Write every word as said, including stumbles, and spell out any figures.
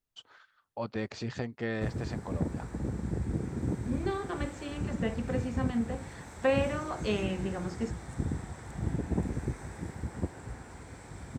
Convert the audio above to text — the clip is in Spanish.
o te exigen que estés en Colombia? No, no me exigen que esté aquí precisamente, pero eh, digamos que